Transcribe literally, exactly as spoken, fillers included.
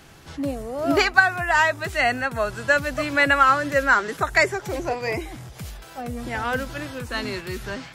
नेपालबाट आएपछि हेर्न भाउजू तपाईँ दुई महिनामा आउन्जेलमा हामीले सकाइसक्छौँ सबै यहाँ अरू पनि खुर्सानीहरू रहेछ